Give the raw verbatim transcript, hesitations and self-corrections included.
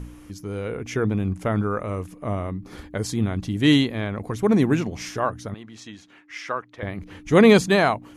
He's the chairman and founder of um, As Seen on T V and, of course, one of the original sharks on A B C's Shark Tank. Joining us now,